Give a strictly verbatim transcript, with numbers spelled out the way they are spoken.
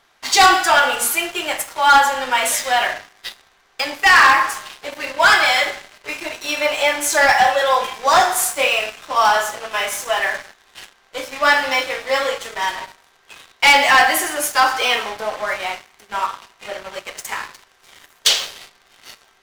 jumped on me, sinking its claws into my sweater. In fact, if we wanted, we could even insert a little blood-stained claws into my sweater, if you wanted to make it really dramatic. And uh, this is a stuffed animal, don't worry, I did not literally get attacked.